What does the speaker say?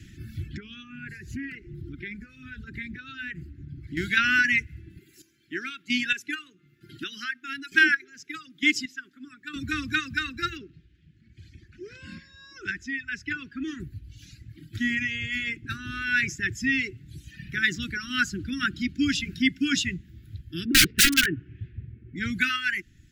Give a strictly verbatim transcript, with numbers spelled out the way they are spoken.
Good, that's it. Looking good, looking good. You got it. You're up, D. Let's go. No hide behind the back. Let's go. Get yourself. Come on. Go, go, go, go, go. Woo, that's it. Let's go. Come on. Get it. Nice. That's it. Guys, looking awesome. Come on. Keep pushing. Keep pushing. Almost done. You got it.